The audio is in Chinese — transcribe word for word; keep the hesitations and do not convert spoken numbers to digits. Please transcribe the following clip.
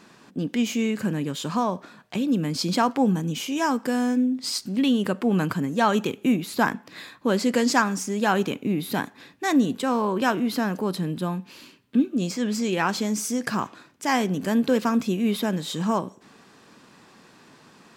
你必须可能有时候诶你们行销部门你需要跟另一个部门可能要一点预算，或者是跟上司要一点预算，那你就要预算的过程中嗯，你是不是也要先思考在你跟对方提预算的时候，